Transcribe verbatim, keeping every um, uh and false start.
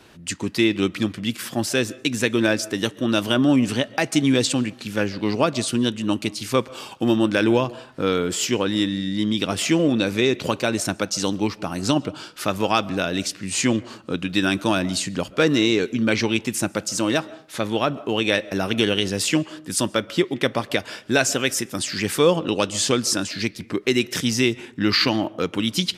du côté de l'opinion publique française hexagonale, c'est-à-dire qu'on a vraiment une vraie atténuation du clivage gauche-droite. J'ai souvenir d'une enquête I F O P au moment de la loi euh, sur l'immigration, où on avait trois quarts des sympathisants de gauche, par exemple, favorables à l'expulsion de délinquants à l'issue de leur peine, et une majorité de sympathisants L R favorables à la régularisation des sans-papiers au cas par cas. Là, c'est vrai que c'est un sujet fort. Le droit du sol, c'est un sujet qui peut électriser le champ euh, politique.